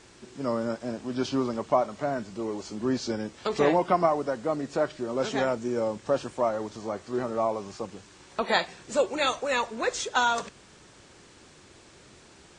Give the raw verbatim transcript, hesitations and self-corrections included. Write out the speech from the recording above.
you know, and, and we're just using a pot and a pan to do it with some grease in it. Okay. So it won't come out with that gummy texture unless okay. you have the uh, pressure fryer, which is like three hundred dollars or something. Okay. So now, now which... Uh